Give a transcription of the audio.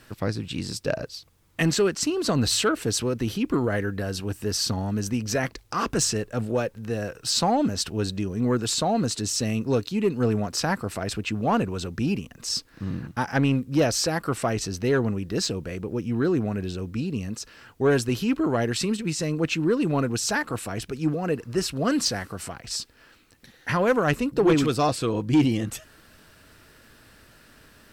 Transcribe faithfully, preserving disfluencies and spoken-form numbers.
sacrifice of Jesus does. And so it seems on the surface what the Hebrew writer does with this psalm is the exact opposite of what the psalmist was doing, where the psalmist is saying, look, you didn't really want sacrifice. What you wanted was obedience. Mm. I, I mean, yes, sacrifice is there when we disobey, but what you really wanted is obedience. Whereas the Hebrew writer seems to be saying what you really wanted was sacrifice, but you wanted this one sacrifice. However, I think the way Which we, was also obedient.